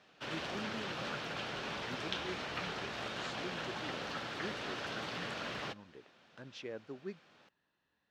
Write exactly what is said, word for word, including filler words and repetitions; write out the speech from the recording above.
and shared the Whig